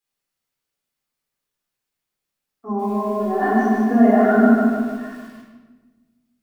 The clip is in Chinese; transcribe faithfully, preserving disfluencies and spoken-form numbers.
哦，原来是这样。